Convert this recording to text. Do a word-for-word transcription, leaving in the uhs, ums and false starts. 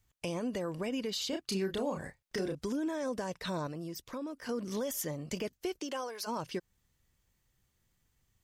And they're ready to ship to your door. Go to Blue Nile dot com and use promo code LISTEN to get fifty dollars off your